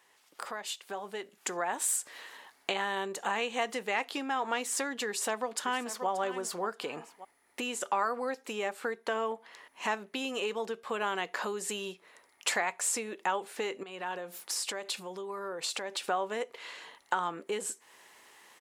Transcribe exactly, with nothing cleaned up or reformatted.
crushed velvet dress, and I had to vacuum out my serger several times several while times I was working. These are worth the effort, though. Have being able to put on a cozy tracksuit outfit made out of stretch velour or stretch velvet um, is